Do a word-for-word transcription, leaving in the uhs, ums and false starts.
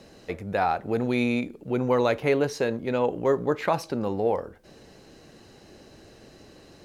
like that, when we when we're like, hey, listen, you know, we're we're trusting the Lord.